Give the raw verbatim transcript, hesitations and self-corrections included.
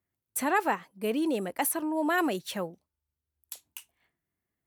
Taraba gari ne mai ƙasar noma mai kyau.